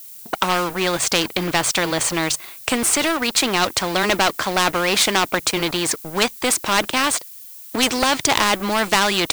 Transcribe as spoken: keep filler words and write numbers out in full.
Our real estate investor listeners, consider reaching out to learn about collaboration opportunities with this podcast. We'd love to add more value to